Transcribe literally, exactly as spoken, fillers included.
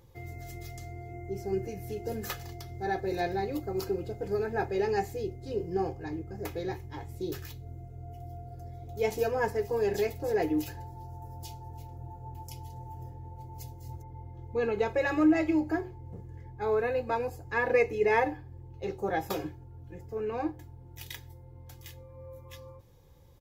Y son tipsitos para pelar la yuca, porque muchas personas la pelan así. No, la yuca se pela así. Y así vamos a hacer con el resto de la yuca. Bueno, ya pelamos la yuca. Ahora les vamos a retirar el corazón. Esto no.